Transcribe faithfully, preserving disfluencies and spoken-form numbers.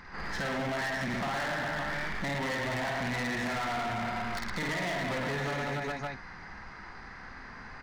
So when my asking fire, anyway, what happened is, uh, it ran, but there's like, there's like,